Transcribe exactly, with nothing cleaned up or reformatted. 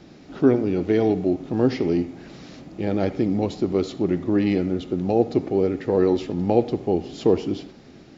currently available commercially. And I think most of us would agree, and there's been multiple editorials from multiple sources,